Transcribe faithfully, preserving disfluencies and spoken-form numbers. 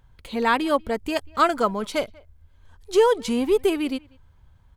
ખેલાડીઓ પ્રત્યે અણગમો છે, જેઓ જેવી તેવી રીતે